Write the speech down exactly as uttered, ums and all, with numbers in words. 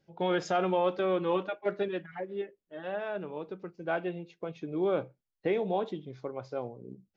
conversar numa outra, numa outra oportunidade. É, numa outra oportunidade a gente continua. Tem um monte de informação.